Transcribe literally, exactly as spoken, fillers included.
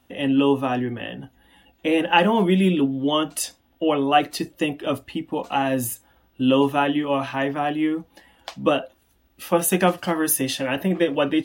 and low value men. And I don't really want or like to think of people as low value or high value, but for the sake of conversation, I think that what they